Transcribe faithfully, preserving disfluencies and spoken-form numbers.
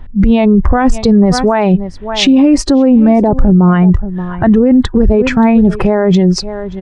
Being pressed in this way, she hastily made up her mind, and went with a train of carriages